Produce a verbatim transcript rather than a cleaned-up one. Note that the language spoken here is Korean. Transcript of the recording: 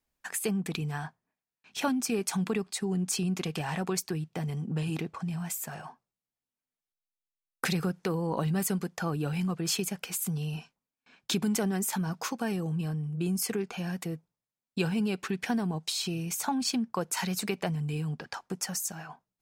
학생들이나 현지의 정보력 좋은 지인들에게 알아볼 수도 있다는 메일을 보내왔어요. 그리고 또 얼마 전부터 여행업을 시작했으니 기분 전환 삼아 쿠바에 오면 민수를 대하듯 여행에 불편함 없이 성심껏 잘해주겠다는 내용도 덧붙였어요.